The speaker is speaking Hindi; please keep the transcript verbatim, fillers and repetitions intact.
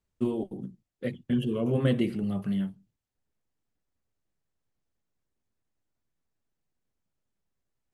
जो एक्सपेंस होगा वो मैं देख लूंगा अपने यहाँ।